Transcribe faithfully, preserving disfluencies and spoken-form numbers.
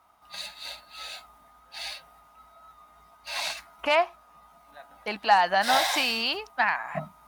¿Qué? El plátano, sí. Ah,